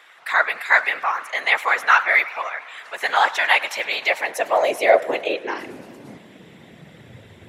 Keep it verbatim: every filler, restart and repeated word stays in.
carbon-carbon bonds and therefore is not very polar, with an electronegativity difference of only zero point eight nine.